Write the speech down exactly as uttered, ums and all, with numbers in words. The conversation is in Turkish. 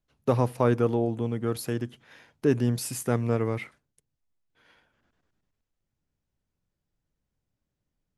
daha faydalı olduğunu görseydik dediğim sistemler var.